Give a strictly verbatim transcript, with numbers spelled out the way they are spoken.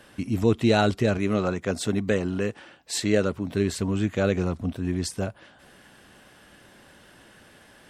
I, i voti alti arrivano dalle canzoni belle, sia dal punto di vista musicale che dal punto di vista